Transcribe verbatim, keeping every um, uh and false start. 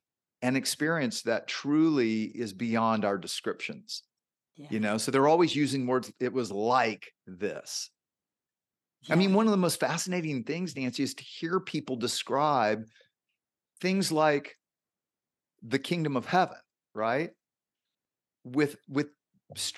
an experience that truly is beyond our descriptions. Yeah. You know, so they're always using words. It was like this. Yeah. I mean, one of the most fascinating things, Nancy, is to hear people describe things like the kingdom of heaven, right? With, with